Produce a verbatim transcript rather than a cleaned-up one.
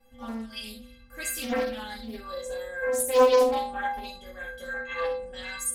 Lovely Christy Brennan, who is our stage and marketing director at Mass